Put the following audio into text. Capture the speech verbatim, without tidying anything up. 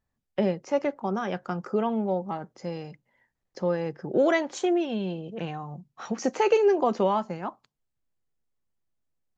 예. 책 읽거나 약간 그런 거가 제 저의 그 오랜 취미예요. 혹시 책 읽는 거 좋아하세요?